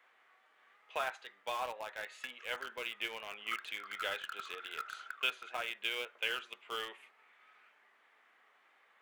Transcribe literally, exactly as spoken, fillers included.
plastic bottle like I see everybody doing on YouTube, you guys are just idiots. This is how you do it. There's the proof.